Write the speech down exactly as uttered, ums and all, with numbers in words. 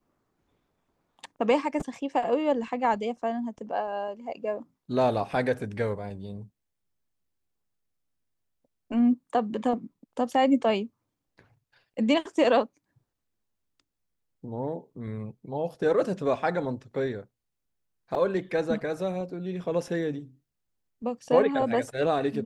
طب هي حاجة سخيفة قوي ولا حاجة عادية فعلا هتبقى ليها إجابة؟ لا لا، حاجة تتجاوب عادي يعني. مم. طب طب طب ساعدني طيب، اديني اختيارات. ما هو مم، ما هو اختياراتها تبقى حاجة منطقية. هقول لك كذا كذا، هتقولي لي خلاص هي دي. هقول لك بكسرها على حاجة بس. سهلة عليك.